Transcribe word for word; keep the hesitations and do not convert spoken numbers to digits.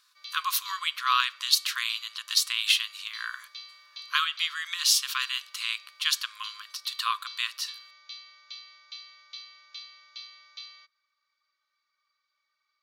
Now before we drive this train into the station here, I would be remiss if I didn't take just a moment to talk a bit.